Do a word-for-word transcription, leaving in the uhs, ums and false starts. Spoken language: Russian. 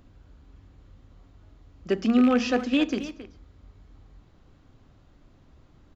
Да ты не можешь ответить?